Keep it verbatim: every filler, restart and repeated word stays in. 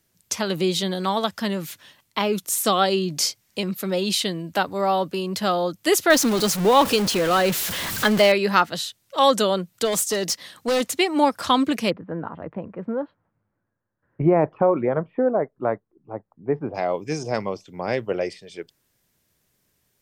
television and all that kind of outside information that we're all being told. This person will just walk into your life and there you have it. All done, dusted. Where it's a bit more complicated than that, I think, isn't it? Yeah, totally. And I'm sure like like like this is how this is how most of my relationships